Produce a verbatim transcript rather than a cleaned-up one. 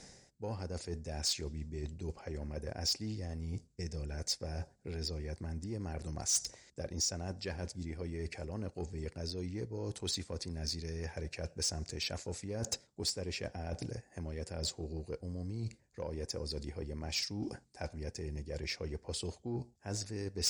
با هدف دستیابی به دو پیامد اصلی، یعنی عدالت و رضایتمندی مردم است. در این سند جهتگیری‌های کلان قوه قضاییه با توصیفاتی نظیر حرکت به سمت شفافیت، گسترش عدل، حمایت از حقوق عمومی، رعایت آزادی‌های مشروع، تقویت نگرش‌های پاسخگو، حذف بسیار